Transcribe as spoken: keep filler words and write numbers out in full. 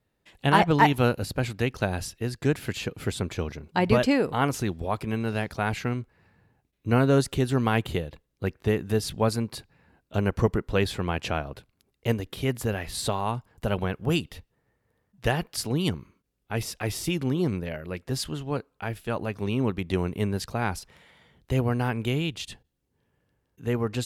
And I, I believe I, a, a special day class is good for ch- for some children. I do but too. Honestly, walking into that classroom, none of those kids were my kid. Like th- this wasn't an appropriate place for my child. And the kids that I saw, that I went, wait, that's Liam. I, I see Liam there. Like this was what I felt like Liam would be doing in this class. They were not engaged. They were just